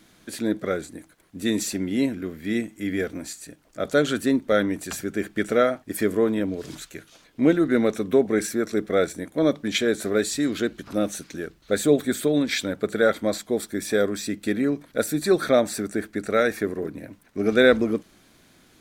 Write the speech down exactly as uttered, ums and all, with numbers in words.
праздник. День семьи, любви и верности, а также День памяти святых Петра и Феврония Муромских. Мы любим этот добрый светлый праздник. Он отмечается в России уже пятнадцать лет. В поселке Солнечное патриарх Московской и всей Руси Кирилл осветил храм святых Петра и Феврония. Благодаря благо...